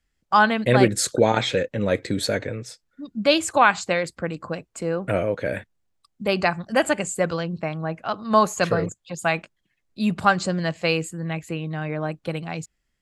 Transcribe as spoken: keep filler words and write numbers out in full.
On him, and like, we'd squash it in like two seconds. They squash theirs pretty quick too. Oh, okay. They definitely, that's like a sibling thing. Like uh, most siblings, True. just like you punch them in the face and the next thing you know, you're like getting ice.